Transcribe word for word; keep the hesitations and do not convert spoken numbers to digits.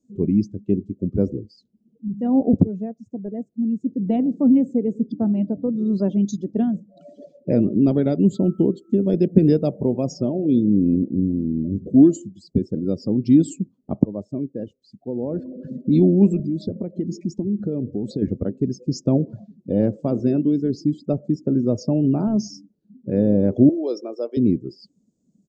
motorista, aquele que cumpre as leis. Então, o projeto estabelece que o município deve fornecer esse equipamento a todos os agentes de trânsito? É, na verdade, não são todos, porque vai depender da aprovação em, em curso de especialização disso, aprovação em teste psicológico, e o uso disso é para aqueles que estão em campo, ou seja, para aqueles que estão é, fazendo o exercício da fiscalização nas é, ruas, nas avenidas.